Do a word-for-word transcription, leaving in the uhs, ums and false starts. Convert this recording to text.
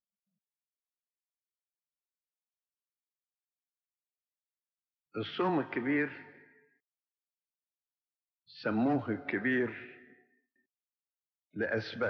الصوم الكبير سموه الكبير لأسباب.